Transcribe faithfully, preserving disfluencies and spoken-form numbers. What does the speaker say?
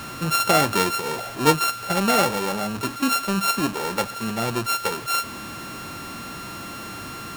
Instigators lived primarily along the eastern seaboard of the United States.